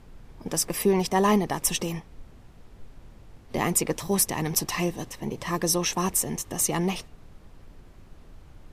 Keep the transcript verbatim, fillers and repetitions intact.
Und das Gefühl, nicht alleine dazustehen. Der einzige Trost, der einem zuteil wird, wenn die Tage so schwarz sind, dass sie an Nächten